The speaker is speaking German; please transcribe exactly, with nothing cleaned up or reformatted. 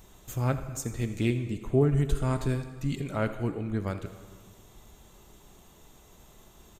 Vorhanden sind hingegen die Kohlenhydrate, die in Alkohol umgewandelt werden.